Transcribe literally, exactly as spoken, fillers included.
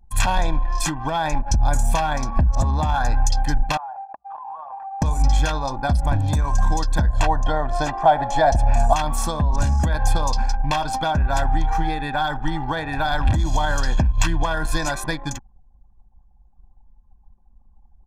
Time to rhyme, I'm fine, a lie, goodbye. Floating jello, that's my neocortex. Hors d'oeuvres and private jets. Ansel and Gretel, modest about it. I recreate it, I re-rate it, I rewire it. Three wires in, I snake the